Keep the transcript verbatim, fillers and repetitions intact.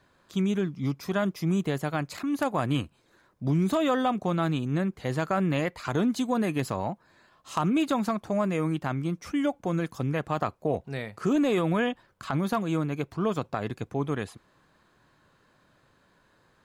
기밀을 유출한 주미 대사관 참사관이 문서 열람 권한이 있는 대사관 내의 다른 직원에게서 한미 정상통화 내용이 담긴 출력본을 건네받았고 네. 그 내용을 강효상 의원에게 불러줬다 이렇게 보도를 했습니다.